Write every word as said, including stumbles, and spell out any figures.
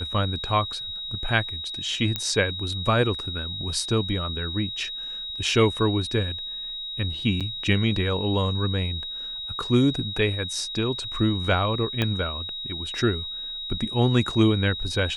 to find the toxin. The package that she had said was vital to them was still beyond their reach. The chauffeur was dead, and he, Jimmie Dale, alone remained. A clue that they had still to prove valid or invalid. It was true, but the only clue in their possession.